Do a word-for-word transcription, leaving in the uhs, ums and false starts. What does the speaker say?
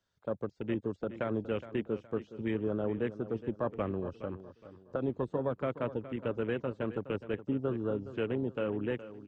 Ka përsëritur se plani gjashtë pikësh për shtrihjen e Euleksit është i paplanueshëm. Tani Kosova ka katër pikat e veta që janë të perspektivës dhe zgjerimit të Eulek